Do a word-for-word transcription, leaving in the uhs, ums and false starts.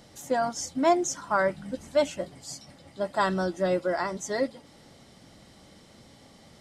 fills men's heart with visions, the camel-driver answered.